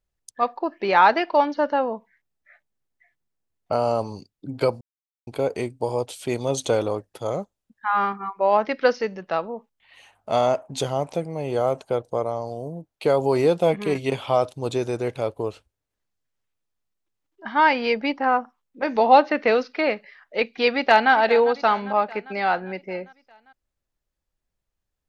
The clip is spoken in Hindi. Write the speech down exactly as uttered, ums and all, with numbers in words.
आपको याद है कौन सा था वो? um, गब्बर का एक बहुत फेमस डायलॉग था। हाँ हाँ, बहुत ही प्रसिद्ध था वो। आ, जहां तक मैं याद कर पा रहा हूँ, क्या वो ये था कि हम्म। ये हाथ मुझे दे दे ठाकुर। हाँ, ये भी था। भाई बहुत से थे उसके। एक ये भी था ना, अरे ओ सांभा कितने आदमी थे।